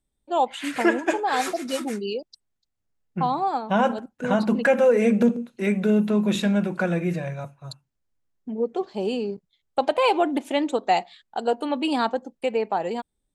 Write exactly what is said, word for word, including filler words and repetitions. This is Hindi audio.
अगर ऑप्शन पढ़ूं तो मैं आंसर दे दूंगी। हाँ हाँ। मतलब हाँ, पूछ तुक्का तो एक दो, एक दो तो क्वेश्चन में तुक्का लग ही जाएगा आपका। वो तो है ही। पर पता है बहुत डिफरेंस होता है। अगर तुम अभी यहाँ पे तुक्के दे पा रहे हो,